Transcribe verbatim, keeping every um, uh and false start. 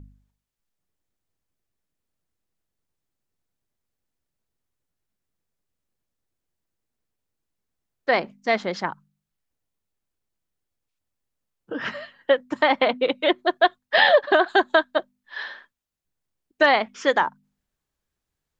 对，在学校。对，对，是的。